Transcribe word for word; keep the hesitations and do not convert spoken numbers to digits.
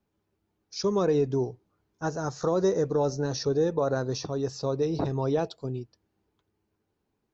شماره دو، از افراد ابراز نشده با روشهای سادهای حمایت کنید.